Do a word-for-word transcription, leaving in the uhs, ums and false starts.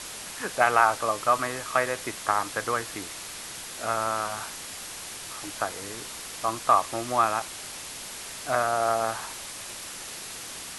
ดาราเราก็ไม่ค่อยได้ติดตามจะด้วยสิเอ่อสงสัยต้องตอบมั่วๆละเอ่อ